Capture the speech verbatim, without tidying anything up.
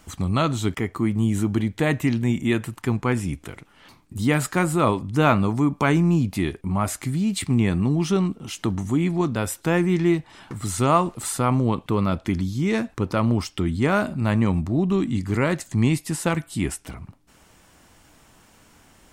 Но надо же, какой неизобретательный этот композитор. Я сказал: да, но вы поймите, «Москвич» мне нужен, чтобы вы его доставили в зал, в само тон-ателье, потому что я на нем буду играть вместе с оркестром.